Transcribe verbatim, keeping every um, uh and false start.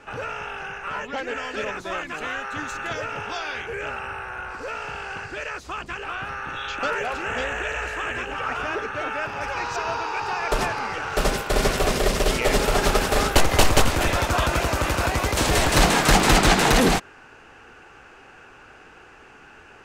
I'm trying to get over there. Here, too scared to play. Shut up, man. I can't do that like they saw the Messiah again.